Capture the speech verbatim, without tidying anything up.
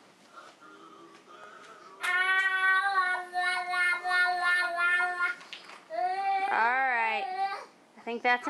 Alright, I think that's